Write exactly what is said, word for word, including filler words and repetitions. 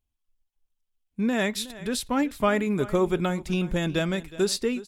Next, despite fighting the COVID nineteen pandemic, the state